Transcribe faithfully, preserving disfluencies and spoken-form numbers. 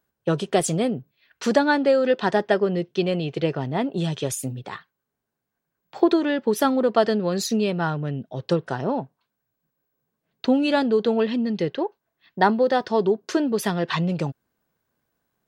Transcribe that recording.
여기까지는 부당한 대우를 받았다고 느끼는 이들에 관한 이야기였습니다. 포도를 보상으로 받은 원숭이의 마음은 어떨까요? 동일한 노동을 했는데도 남보다 더 높은 보상을 받는 경우,